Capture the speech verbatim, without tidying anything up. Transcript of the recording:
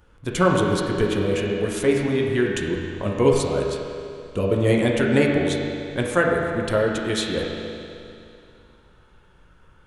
The terms of this capitulation were faithfully adhered to on both sides. D'Aubigné entered Naples, and Frederick retired to Ischia.